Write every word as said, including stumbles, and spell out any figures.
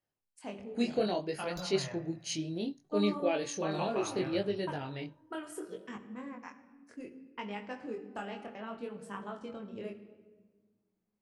Qui conobbe Francesco Guccini, เอcon il อ quale ไม่เพราะ suonò ฝั่งเนี้ย all'Osteria delle Dame. มันรู้สึกอึดอัดมากอะคืออันเนี้ยก็คือตอนแรกจะไปเล่าที่โรงศาลเล่าที่ตรงนี้เลย